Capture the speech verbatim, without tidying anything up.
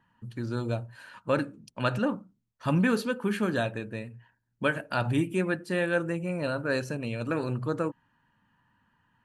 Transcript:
चीजों का। और मतलब हम भी उसमें खुश हो जाते थे। बट अभी के बच्चे अगर देखेंगे ना तो ऐसे नहीं है, मतलब उनको तो